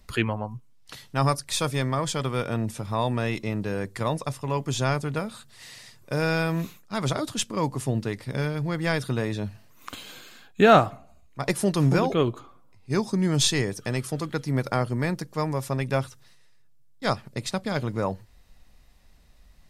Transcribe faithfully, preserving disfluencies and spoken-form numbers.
prima man. Nou had Xavier Maus hadden we een verhaal mee in de krant afgelopen zaterdag. Uh, hij was uitgesproken, vond ik. Uh, hoe heb jij het gelezen? Ja. Maar ik vond hem vond wel ik ook. heel genuanceerd. En ik vond ook dat hij met argumenten kwam waarvan ik dacht... ja, ik snap je eigenlijk wel.